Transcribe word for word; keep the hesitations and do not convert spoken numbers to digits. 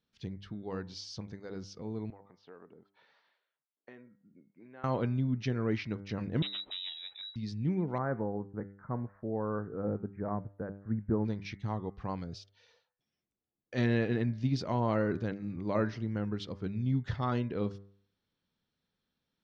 towards something that is a little more conservative. And now a new generation of German immigrants, these new arrivals that come for uh, the jobs that rebuilding Chicago promised. And, and these are then largely members of a new kind of